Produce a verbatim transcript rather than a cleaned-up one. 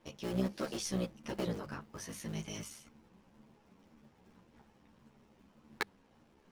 牛乳と一緒に食べるのがおすすめです。